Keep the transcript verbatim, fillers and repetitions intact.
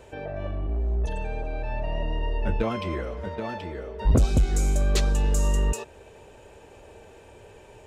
Adagio, adagio, adagio.